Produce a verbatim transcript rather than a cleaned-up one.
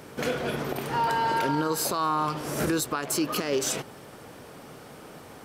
A new song produced by T K.